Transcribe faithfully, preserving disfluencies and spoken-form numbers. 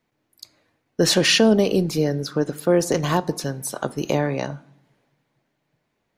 The Shoshone Indians were the first inhabitants of the area.